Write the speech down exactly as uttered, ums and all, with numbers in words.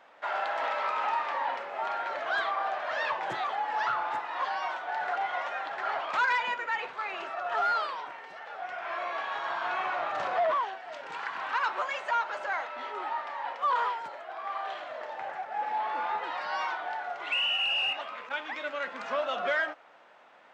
Control the bear.